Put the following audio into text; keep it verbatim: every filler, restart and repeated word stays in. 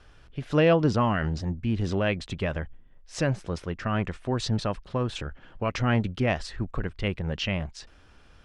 He flailed his arms and beat his legs together, senselessly trying to force himself closer while trying to guess who could have taken the chance.